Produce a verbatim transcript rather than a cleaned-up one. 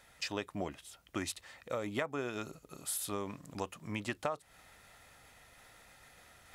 человек молится. То есть я бы с вот, медитацией